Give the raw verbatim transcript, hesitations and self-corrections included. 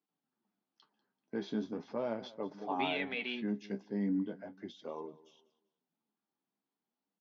This is the first of five future-themed episodes.